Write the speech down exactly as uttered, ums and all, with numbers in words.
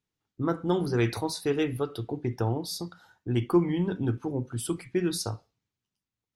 Maintenant vous avez transféré votre compétence, les communes ne pourront plus s'occuper de ça.